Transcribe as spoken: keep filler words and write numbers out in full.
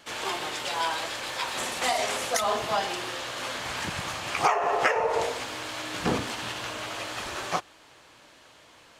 Oh my God. That is so funny.